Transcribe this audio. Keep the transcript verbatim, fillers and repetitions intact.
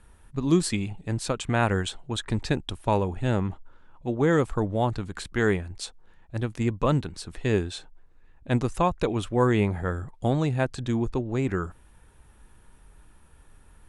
But Lucy, in such matters, was content to follow him, aware of her want of experience, and of the abundance of his, and the thought that was worrying her only had to do with a waiter.